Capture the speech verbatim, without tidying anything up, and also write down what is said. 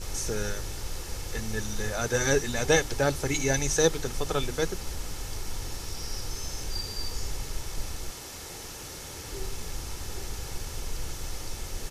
بس ان الاداء الاداء بتاع الفريق يعني ثابت الفتره اللي فاتت.